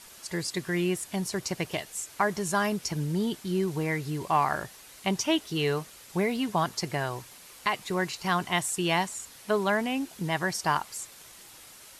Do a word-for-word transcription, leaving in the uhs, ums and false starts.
Master's degrees and certificates are designed to meet you where you are and take you where you want to go. At Georgetown S C S, the learning never stops.